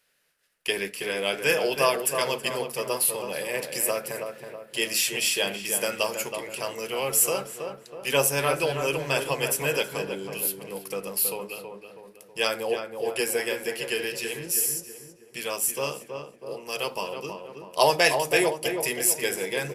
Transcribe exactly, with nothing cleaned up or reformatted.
gerekir herhalde. O da artık ama bir noktadan sonra eğer ki zaten gelişmiş, yani bizden daha çok imkanları varsa biraz herhalde onların merhametine de kalıyoruz bir noktadan sonra. Yani o, o gezegendeki geleceğimiz biraz da onlara bağlı. Ama belki de yok, gittiğimiz gezegen